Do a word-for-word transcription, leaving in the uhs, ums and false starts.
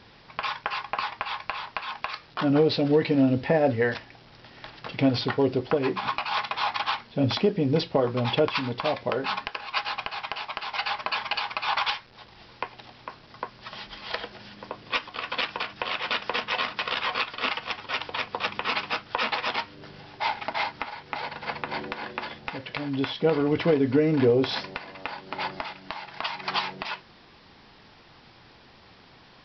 Now notice I'm working on a pad here to kind of support the plate. So I'm skipping this part, but I'm touching the top part. You have to kind of discover which way the grain goes.